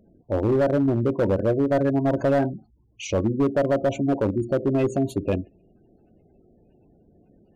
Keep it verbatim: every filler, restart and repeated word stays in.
Hogeigarren mendeko berrogeigarren hamarkadan, Sobietar Batasuna konkistatu nahi izan zuten.